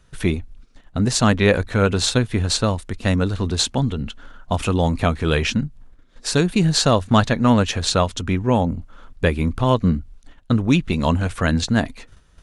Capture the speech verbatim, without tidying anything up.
Sophie, and this idea occurred as Sophie herself became a little despondent after long calculation. Sophie herself might acknowledge herself to be wrong, begging pardon, and weeping on her friend's neck.